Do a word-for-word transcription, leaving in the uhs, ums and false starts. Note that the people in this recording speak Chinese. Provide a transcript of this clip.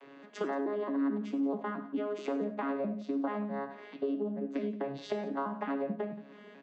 除了那样，他们去模仿优秀的大人之外呢，诶，我们自己本身哦，大人们